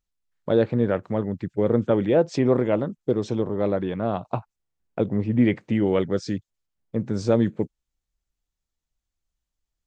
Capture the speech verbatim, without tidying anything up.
vaya a generar como algún tipo de rentabilidad. Sí lo regalan, pero se lo regalarían a, a algún directivo o algo así. Entonces a mí, por-